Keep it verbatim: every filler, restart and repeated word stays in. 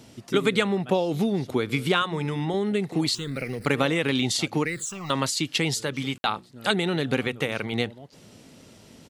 Lo vediamo un po' ovunque, viviamo in un mondo in cui sembrano prevalere l'insicurezza e una massiccia instabilità, almeno nel breve termine.